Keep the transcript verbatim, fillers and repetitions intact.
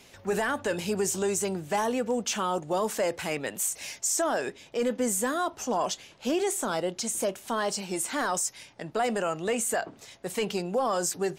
Without them, he was losing valuable child welfare payments. So, in a bizarre plot, he decided to set fire to his house and blame it on Lisa. The thinking was, with